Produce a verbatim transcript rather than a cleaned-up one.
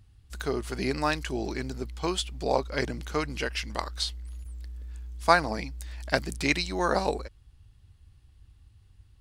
the code for the inline tool into the post blog item code injection box. Finally, add the data U R L